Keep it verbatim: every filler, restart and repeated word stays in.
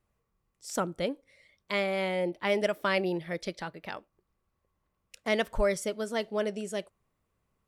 something. And I ended up finding her TikTok account. And of course, it was like one of these like